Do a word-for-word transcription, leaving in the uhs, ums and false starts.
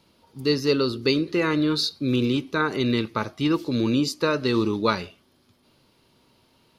Desde los veinte años milita en el Partido Comunista de Uruguay.